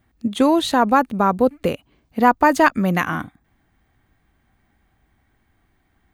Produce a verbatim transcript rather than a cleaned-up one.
ᱡᱳ ᱥᱟᱵᱟᱫ ᱵᱟᱵᱚᱫ ᱛᱮ ᱨᱟᱯᱟᱡᱟᱜ ᱢᱮᱱᱟᱜᱼᱟ ᱾